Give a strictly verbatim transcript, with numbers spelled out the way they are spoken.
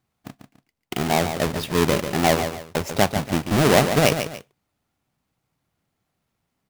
And I, I just read it, and I, I was talking to you know what, wait.